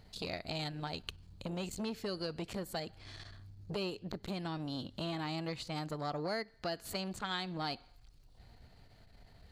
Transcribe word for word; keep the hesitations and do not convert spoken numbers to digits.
here, and like it makes me feel good because like they depend on me, and I understand it's a lot of work, but at the same time, like